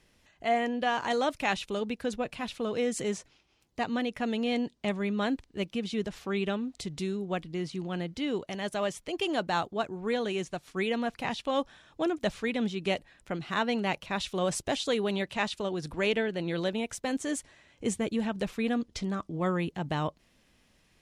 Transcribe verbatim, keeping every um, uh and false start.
And uh, I love cash flow because what cash flow is, is that money coming in every month that gives you the freedom to do what it is you want to do. And as I was thinking about what really is the freedom of cash flow, one of the freedoms you get from having that cash flow, especially when your cash flow is greater than your living expenses, is that you have the freedom to not worry about